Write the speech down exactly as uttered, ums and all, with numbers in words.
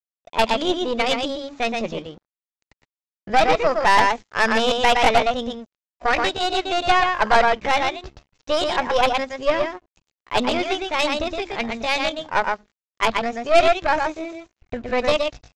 at least the nineteenth century. Weather forecasts are made by collecting quantitative data about the current state of the atmosphere and using scientific understanding of atmospheric processes to predict